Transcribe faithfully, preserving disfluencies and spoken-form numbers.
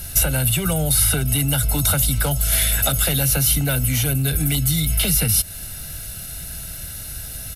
À la violence des narcotrafiquants après l'assassinat du jeune Mehdi Kessassi.